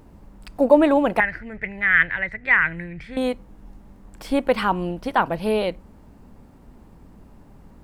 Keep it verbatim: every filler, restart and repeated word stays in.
กูก็ไม่รู้เหมือนกันคือมันเป็นงานอะไรสักอย่างนึงที่ที่ไปทำที่ต่างประเทศ